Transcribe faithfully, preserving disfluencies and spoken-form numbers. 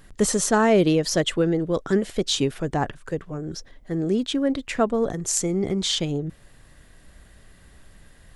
The society of such women will unfit you for that of good ones, and lead you into trouble and sin and shame.